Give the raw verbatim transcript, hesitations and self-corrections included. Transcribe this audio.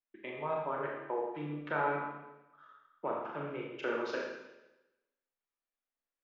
景灣海味鋪邊間雲吞麵最好食